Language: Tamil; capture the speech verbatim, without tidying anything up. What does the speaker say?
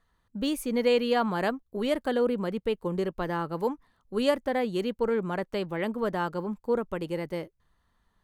பி. சினிரேரியா மரம் உயர் கலோரி மதிப்பைக் கொண்டிருப்பதாகவும், உயர்தர எரிபொருள் மரத்தை வழங்குவதாகவும் கூறப்படுகிறது.